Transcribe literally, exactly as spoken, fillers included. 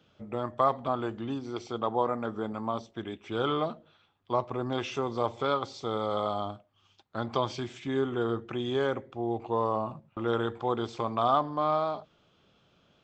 d'un pape dans l'Église, c'est d'abord un événement spirituel. La première chose à faire, c'est intensifier les prières pour le repos de son âme.